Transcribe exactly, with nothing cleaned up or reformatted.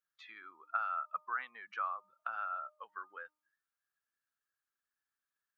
to uh, a brand new job uh, over with